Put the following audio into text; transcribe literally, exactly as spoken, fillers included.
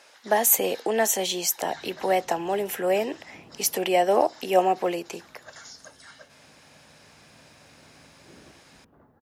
Va ser un assagista i poeta molt influent, historiador i home polític.